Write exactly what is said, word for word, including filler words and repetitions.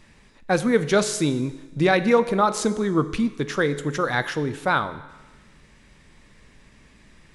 As we have just seen, the ideal cannot simply repeat the traits which are actually found.